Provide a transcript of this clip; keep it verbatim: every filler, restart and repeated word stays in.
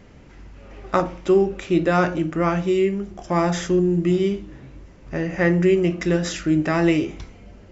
Abdul Kadir Ibrahim Kwa Soon Bee and Henry Nicholas Ridley